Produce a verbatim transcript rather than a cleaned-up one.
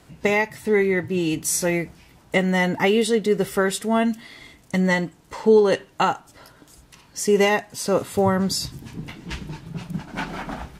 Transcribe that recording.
back through your beads. So you're, and then I usually do the first one and then pull it up. See that? So it forms.